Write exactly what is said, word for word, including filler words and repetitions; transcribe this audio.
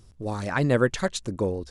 Why, I never touched the gold.